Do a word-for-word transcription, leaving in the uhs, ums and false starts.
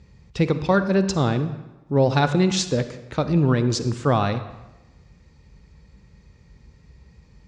Take a part at a time, roll half an inch thick, cut in rings and fry.